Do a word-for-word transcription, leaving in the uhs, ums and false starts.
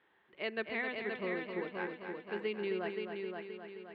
And the parents and were totally cool with that because they knew like they knew like